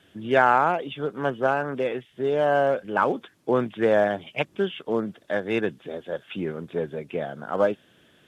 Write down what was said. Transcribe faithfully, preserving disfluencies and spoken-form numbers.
Ja, ich würde mal sagen, der ist sehr laut und sehr hektisch und er redet sehr, sehr viel und sehr, sehr gern. Aber ich